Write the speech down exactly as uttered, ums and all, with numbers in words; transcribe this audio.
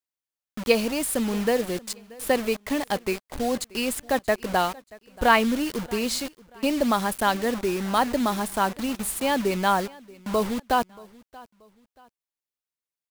ਗਹਿਰੇ ਸਮੁੰਦਰ ਵਿੱਚ ਸਰਵੇਖਣ ਅਤੇ ਖੋਜ ਇਸ ਘਟਕ ਦਾ ਪ੍ਰਾਇਮਰੀ ਉਦੇਸ਼ ਹਿੰਦ ਮਹਾਸਾਗਰ ਦੇ ਮੱਧ ਮਹਾਸਾਗਰੀ ਹਿੱਸਿਆਂ ਦੇ ਨਾਲ ਬਹੁ ਧਾਤ